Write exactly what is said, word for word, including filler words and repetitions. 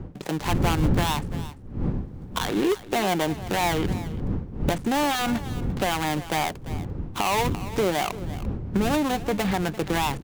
and tugged on the dress. "Are you standing straight?" "Yes, ma'am," Carol Ann said. "Hold still." Mary lifted the hem of the dress.